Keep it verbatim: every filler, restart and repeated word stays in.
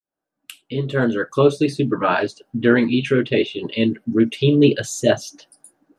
Interns are closely supervised during each rotation and routinely assessed.